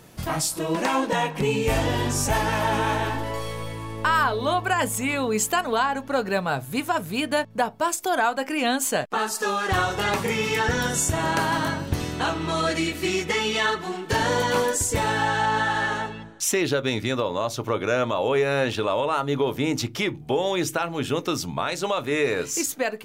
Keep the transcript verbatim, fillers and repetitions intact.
Pastoral da Criança. Alô Brasil, está no ar o programa Viva a Vida da Pastoral da Criança. Pastoral da Criança, amor e vida em abundância. Seja bem-vindo ao nosso programa. Oi, Ângela. Olá, amigo ouvinte. Que bom estarmos juntos mais uma vez. Espero que